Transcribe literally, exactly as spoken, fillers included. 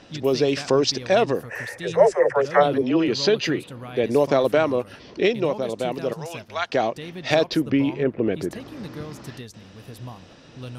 It was a first ever. It's also the first time in nearly a century that North Alabama, in North Alabama, that a rolling blackout had to be implemented. He's taking the girls to Disney with his mom, Lenore.